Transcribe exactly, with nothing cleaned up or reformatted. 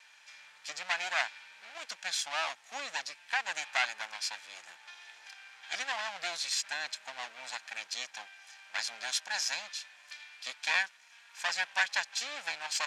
que de maneira muito pessoal cuida de cada detalhe da nossa vida. Ele não é um Deus distante, como alguns acreditam, mas um Deus presente, que quer fazer parte ativa em nossa